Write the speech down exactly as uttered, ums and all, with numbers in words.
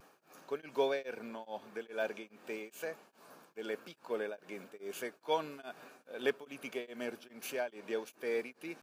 con il governo delle larghe intese, delle piccole larghe intese, con le politiche emergenziali e di austerity,